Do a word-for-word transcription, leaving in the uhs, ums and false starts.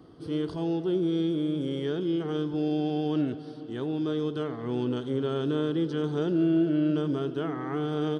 في خوض يلعبون يوم يدعون إلى نار جهنم دعا